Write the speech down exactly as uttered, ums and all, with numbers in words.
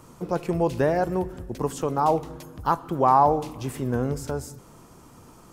Para que o moderno, o profissional atual de finanças